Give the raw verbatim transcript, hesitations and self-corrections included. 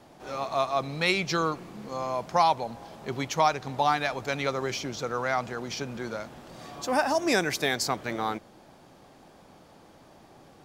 a, a major uh, problem if we try to combine that with any other issues that are around here. We shouldn't do that. So help me understand something on